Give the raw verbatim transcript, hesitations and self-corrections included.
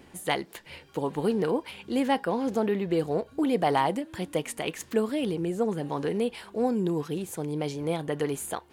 Alpes. Pour Bruno, les vacances dans le Luberon ou les balades, prétexte à explorer les maisons abandonnées, ont nourri son imaginaire d'adolescent.